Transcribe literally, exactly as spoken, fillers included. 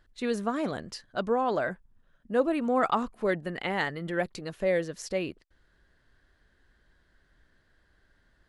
She was violent, a brawler. Nobody more awkward than Anne in directing affairs of state.